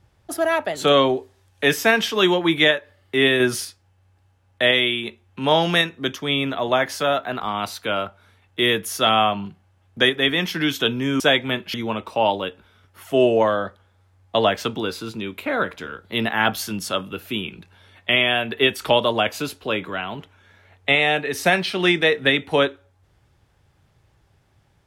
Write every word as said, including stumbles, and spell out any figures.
That's what happened. So, essentially what we get is a moment between Alexa and Asuka. It's, um, they, they've introduced a new segment, you want to call it, for Alexa Bliss's new character, in absence of The Fiend. And it's called Alexa's Playground. And essentially, they, they put